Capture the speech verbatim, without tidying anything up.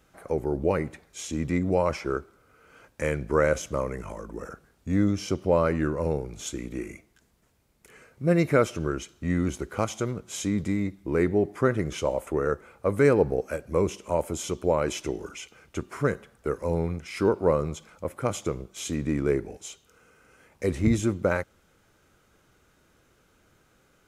over white C D washer and brass mounting hardware. You supply your own C D. Many customers use the custom C D label printing software available at most office supply stores to print their own short runs of custom C D labels. Adhesive back